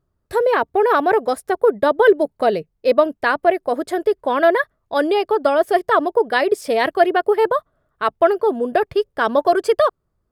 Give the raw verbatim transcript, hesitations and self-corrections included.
ପ୍ରଥମେ ଆପଣ ଆମର ଗସ୍ତକୁ ଡବଲ୍ ବୁକ୍ କଲେ, ଏବଂ ତା'ପରେ କହୁଛନ୍ତି କ'ଣ ନା ଅନ୍ୟ ଏକ ଦଳ ସହିତ ଆମକୁ ଗାଇଡ୍ ସେୟାର୍ କରିବାକୁ ହେବ। ଆପଣଙ୍କ ମୁଣ୍ଡ ଠିକ୍ କାମ କରୁଛି ତ?